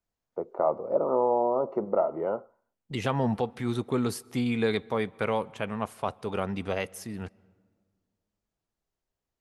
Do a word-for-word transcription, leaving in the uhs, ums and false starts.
Peccato. Erano anche bravi, eh? Diciamo un po' più su quello stile che poi però, cioè, non ha fatto grandi pezzi.